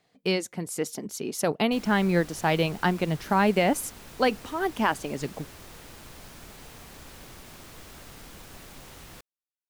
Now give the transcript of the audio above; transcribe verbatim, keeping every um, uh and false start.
is consistency. So anytime you're deciding, I'm going to try this, like podcasting is a